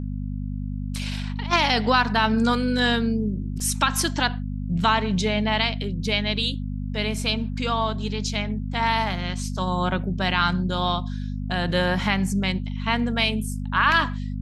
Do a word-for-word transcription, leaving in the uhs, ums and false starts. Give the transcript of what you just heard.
Eh, guarda, non ehm, spazio tra vari genere- generi. Per esempio, di recente eh, sto recuperando eh, The Handsmaid, Handmaid's. Ah!